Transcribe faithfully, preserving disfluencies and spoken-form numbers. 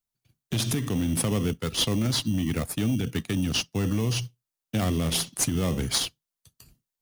Este comenzaba de personas migración de pequeños pueblos a las ciudades.